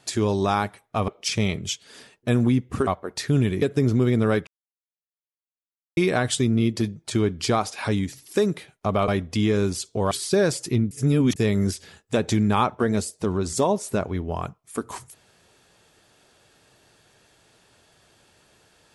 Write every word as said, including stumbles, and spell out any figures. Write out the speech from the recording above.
to a lack of change. And we put opportunity, get things moving in the right direction. We actually need to, to adjust how you think about ideas or persist in new things that do not bring us the results that we want for